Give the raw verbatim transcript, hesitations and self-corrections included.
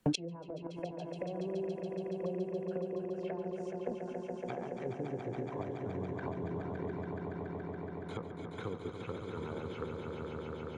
Do you have a family ways of coping with stress? I, I think it's a good question.